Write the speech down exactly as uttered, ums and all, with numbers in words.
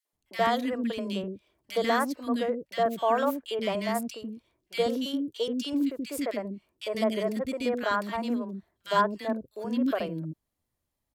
ഡാൽറിംപിളിന്റെ The Last Mughal, The Fall of a Dynasty, Delhi eighteen fifty seven എന്ന ഗ്രന്ഥത്തിന്റെ പ്രാധാന്യവും Wagner ഊന്നിപ്പറയുന്നു.